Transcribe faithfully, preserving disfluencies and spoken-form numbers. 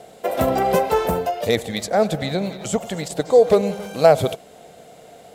Heeft u iets aan te bieden? Zoekt u iets te kopen? Laat het